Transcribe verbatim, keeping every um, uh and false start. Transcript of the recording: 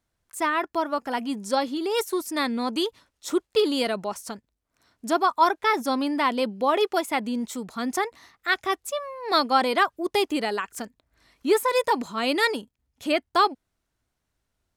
चाडपर्वका लागि जहिल्यै सूचना नदिई छुट्टी लिएर बस्छन्। जब अर्का जमिनदारले बढी पैसा दिन्छु भन्छन्, आँखा चिम्म गरेर उतैतिर लाग्छन्। यसरी त भएन नि, खेद त